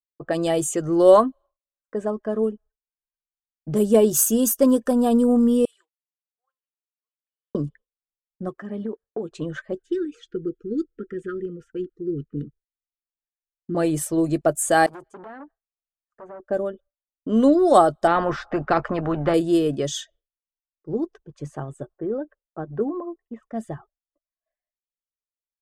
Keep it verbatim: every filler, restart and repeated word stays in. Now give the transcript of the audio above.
«Коня и седло», — сказал король. «Да я и сесть-то ни коня не умею». Но королю очень уж хотелось, чтобы плут показал ему свои плутни. «Мои слуги подсадят тебя», — сказал король. «Ну, а там уж ты как-нибудь доедешь». Плут почесал затылок, подумал и сказал: